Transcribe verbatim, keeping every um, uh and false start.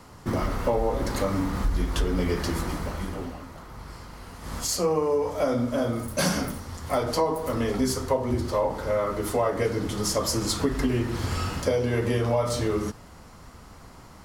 or it can lead to a negative impact. You don't want that. So, and, and I talk, I mean, this is a public talk. Uh, before I get into the subsidies, quickly tell you again what you